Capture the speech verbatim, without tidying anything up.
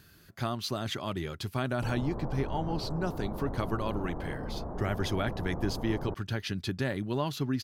com slash audio to find out how you can pay almost nothing for covered auto repairs. Drivers who activate this vehicle protection today will also receive